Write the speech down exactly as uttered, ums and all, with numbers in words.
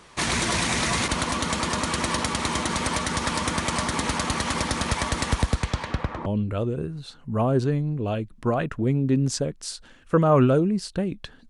On others, rising like bright-winged insects from our lowly state